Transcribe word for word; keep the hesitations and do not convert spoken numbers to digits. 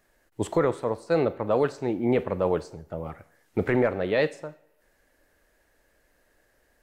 Ускорился рост цен на продовольственные и непродовольственные товары. Например, на яйца,